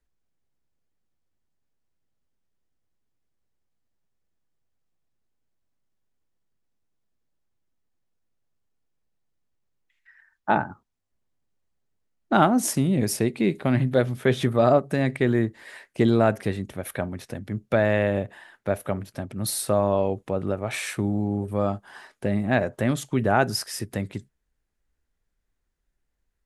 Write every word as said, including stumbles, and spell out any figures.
Ah, não, sim, eu sei que quando a gente vai para um festival tem aquele, aquele lado que a gente vai ficar muito tempo em pé, vai ficar muito tempo no sol, pode levar chuva, tem, é, tem os cuidados que se tem que.